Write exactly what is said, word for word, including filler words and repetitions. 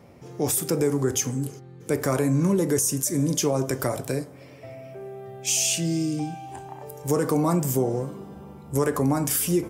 o sută de rugăciuni pe care nu le găsiți în nicio altă carte și vă recomand vouă, vă recomand fie